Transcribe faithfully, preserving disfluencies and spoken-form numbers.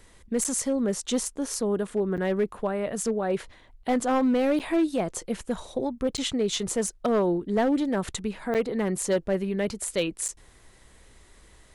Missus Hilmer's just the sort of woman I require as a wife, and I'll marry her yet if the whole British nation says oh loud enough to be heard and answered by the United States.